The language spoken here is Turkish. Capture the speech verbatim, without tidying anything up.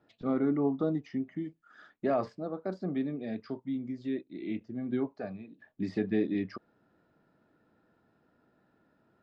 Var öyle oldu hani çünkü ya aslına bakarsın benim e, çok bir İngilizce eğitimim de yoktu hani lisede e, çok